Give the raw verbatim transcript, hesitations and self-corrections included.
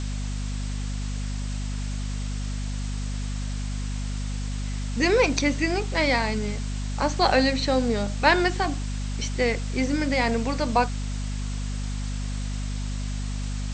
Değil mi? Kesinlikle yani. Asla öyle bir şey olmuyor. Ben mesela işte İzmir'de yani burada bak